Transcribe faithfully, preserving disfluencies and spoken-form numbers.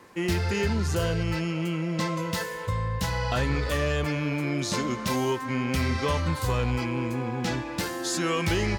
tiến dần, anh em giữ cuộc góp phần sửa mình